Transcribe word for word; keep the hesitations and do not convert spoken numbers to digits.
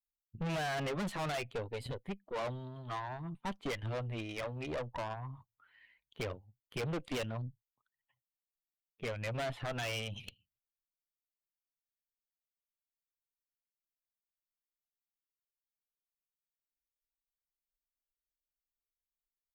Nhưng mà nếu mà sau này kiểu cái sở thích của ông nó phát triển hơn thì ông nghĩ ông có kiểu kiếm được tiền không? Kiểu nếu mà sau này